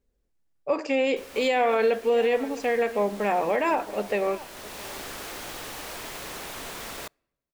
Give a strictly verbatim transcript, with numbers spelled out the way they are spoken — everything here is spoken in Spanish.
Ok, ¿y ahora podríamos hacer la compra ahora o tengo